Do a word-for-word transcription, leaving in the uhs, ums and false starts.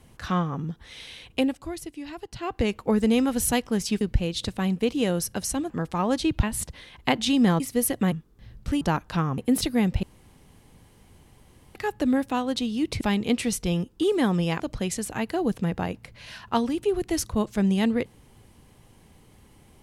com. And of course, if you have a topic or the name of a cyclist YouTube page to find videos of some of the Murphology past at Gmail, please visit my please dot com Instagram page. Check out the Murphology YouTube find interesting. Email me at the places I go with my bike. I'll leave you with this quote from the Unwritten